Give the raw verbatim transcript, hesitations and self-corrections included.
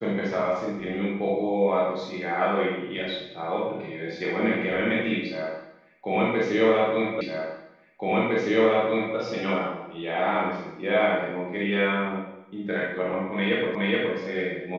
empezaba a sentirme un poco atosigado y, y asustado porque yo decía, bueno, ¿en qué me metí? O sea, ¿cómo empecé yo a hablar con esta, o sea, cómo empecé yo a hablar con esta señora? Como que ya me sentía que no quería interactuar más con ella, por, con ella por ese motivo.